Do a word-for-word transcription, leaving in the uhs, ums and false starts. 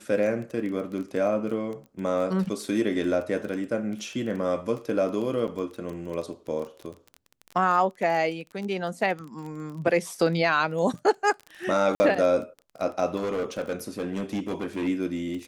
differente riguardo il teatro, ma ti Mh. posso dire che la teatralità nel cinema a volte la adoro e a volte non non la sopporto. Ah, okay, quindi non sei, mhmm, brestoniano. Ma ceh guarda, a adoro cioè penso sia il mio tipo preferito di